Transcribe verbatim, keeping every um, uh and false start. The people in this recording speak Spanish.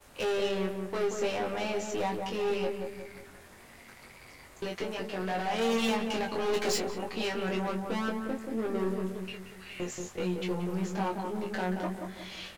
eh, pues ella me decía que le tenía que hablar a ella, que la comunicación como que ya no era igual que antes, pues, eh, yo me estaba comunicando